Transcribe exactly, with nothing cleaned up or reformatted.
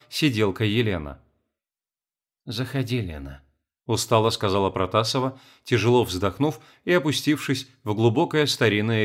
сиделка Елена. «Заходи, Лена», – устало сказала Протасова, тяжело вздохнув и опустившись в глубокое старинное